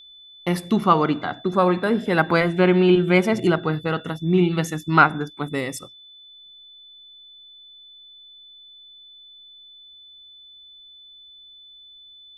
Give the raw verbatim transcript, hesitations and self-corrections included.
Es tu favorita. Tu favorita dije, la puedes ver mil veces y la puedes ver otras mil veces más después de eso.